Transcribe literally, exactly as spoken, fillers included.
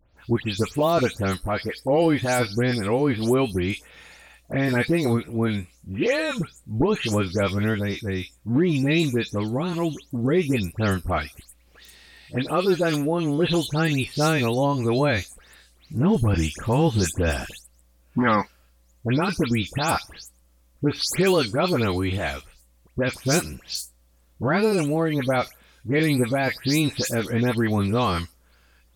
which is the Florida Turnpike. It always has been and always will be. And I think when, when Jeb Bush was governor, they, they renamed it the Ronald Reagan Turnpike. And other than one little tiny sign along the way, nobody calls it that. No. And not to be topped, this killer governor we have, death sentence. Rather than worrying about getting the vaccines in everyone's arm,